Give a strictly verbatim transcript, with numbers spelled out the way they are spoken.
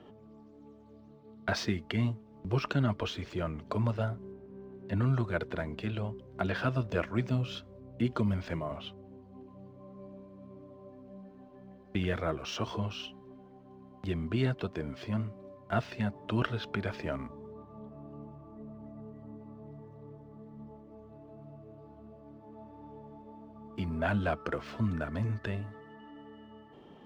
Así que busca una posición cómoda en un lugar tranquilo, alejado de ruidos, y comencemos. Cierra los ojos y envía tu atención hacia tu respiración. Inhala profundamente